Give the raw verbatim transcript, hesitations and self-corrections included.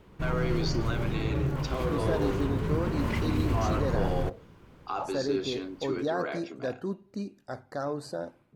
was limited in total article opposition to a direct command. Da tutti a causa